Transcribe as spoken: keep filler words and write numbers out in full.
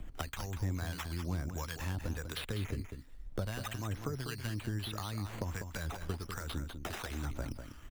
I told him as we went what had happened at the station, but as to my further adventures, I thought it best for the present to say nothing.